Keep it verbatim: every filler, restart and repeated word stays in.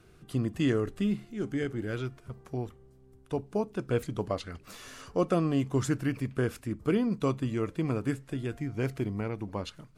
κινητή εορτή, η οποία επηρεάζεται από το πότε πέφτει το Πάσχα. Όταν η εικοστή τρίτη πέφτει πριν, τότε η γιορτή μετατίθεται για τη δεύτερη μέρα του Πάσχα.